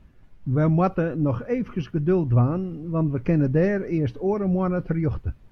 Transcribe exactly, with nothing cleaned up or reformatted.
We moatte noch eefkes geduld dwaan, want we kinne dêr earst oare moanne terjochte.